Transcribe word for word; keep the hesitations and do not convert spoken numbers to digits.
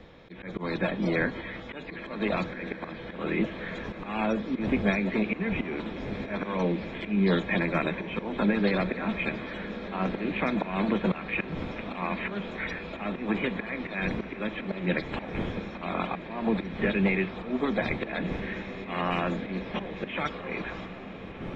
February that year, just to explore the outbreak possibilities. Uh, Newsweek magazine interviewed several senior Pentagon officials, and they laid out the option. Uh, the neutron bomb was an option. Uh, first, uh, it would hit Baghdad with the electromagnetic pulse. Uh, a bomb would be detonated over Baghdad. Uh, the pulse, the shock wave,